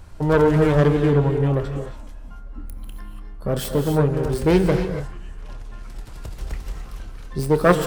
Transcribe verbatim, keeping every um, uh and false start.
Onlar oynuyor, harbi diyorum oynuyorlar. Karşı takım oynuyor, biz değil de. Bizde kaç